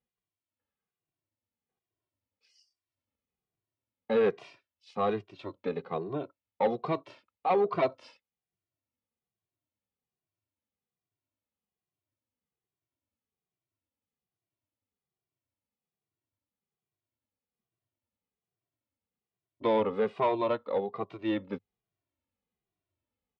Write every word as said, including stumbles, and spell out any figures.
Evet, Salih de çok delikanlı. Avukat, avukat. Doğru, vefa olarak avukatı diyebilir.